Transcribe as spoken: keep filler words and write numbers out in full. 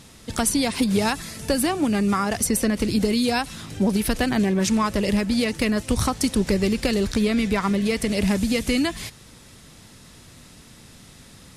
سياحية تزامنا مع رأس السنة الإدارية، مضيفة أن المجموعة الإرهابية كانت تخطط كذلك للقيام بعمليات إرهابية